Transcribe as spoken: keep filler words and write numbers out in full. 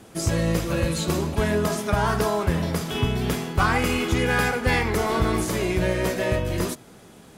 Segue su quello stradone, vai girardengo, non si vede più.